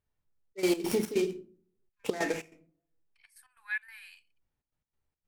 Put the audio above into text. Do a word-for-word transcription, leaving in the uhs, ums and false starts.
Sí, sí, sí, claro.